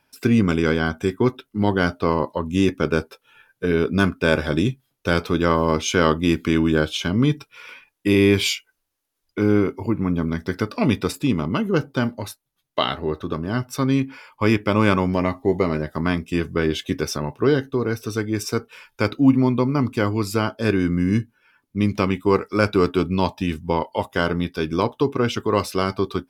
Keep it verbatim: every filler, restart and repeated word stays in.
streameli a játékot, magát a, a gépedet nem terheli, tehát hogy a, se a gé pé úját, semmit, és ö, hogy mondjam nektek, tehát amit a Steamen megvettem, azt bárhol tudom játszani, ha éppen olyanom van, akkor bemegyek a Man Cave-be, és kiteszem a projektorra ezt az egészet, tehát úgy mondom, nem kell hozzá erőmű, mint amikor letöltöd natívba akármit egy laptopra, és akkor azt látod, hogy